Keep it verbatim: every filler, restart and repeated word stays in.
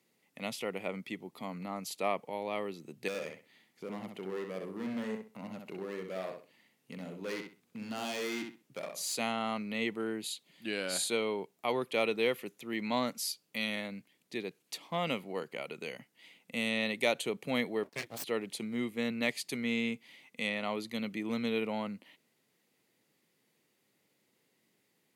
And I started having people come nonstop all hours of the day because I don't have to worry about a roommate. I don't have to worry about, you know, late night, about sound, neighbors. Yeah. So I worked out of there for three months and did a ton of work out of there. And it got to a point where people started to move in next to me, and I was going to be limited on